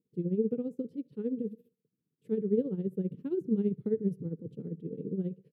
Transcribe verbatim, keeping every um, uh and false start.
doing, but also take time to try to realize, like, how is my partner's marble jar doing? Like,